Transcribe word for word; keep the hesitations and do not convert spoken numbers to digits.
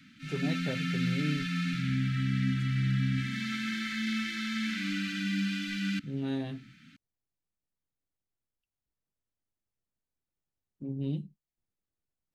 né, cara, também. Né? Uhum.